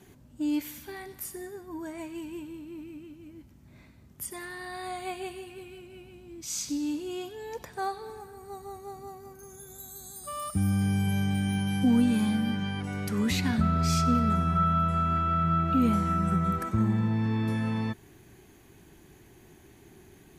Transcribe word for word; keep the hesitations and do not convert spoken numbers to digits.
一番滋味在心头。无言独上西楼，月如钩。